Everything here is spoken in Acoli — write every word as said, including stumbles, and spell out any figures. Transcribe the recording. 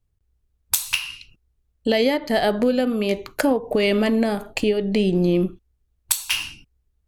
Layata abula mit ka okwer manok ki odi i nyim.